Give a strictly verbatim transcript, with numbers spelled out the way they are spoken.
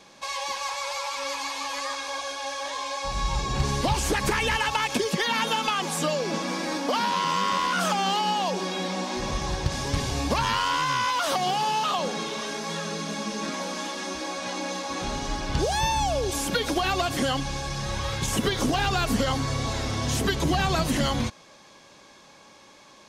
Speak well of him. Speak well of him. Speak well of him.